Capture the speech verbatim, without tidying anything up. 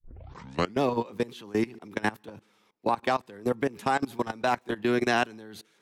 I know eventually I'm going to have to walk out there. And there have been times when I'm back there doing that, and there's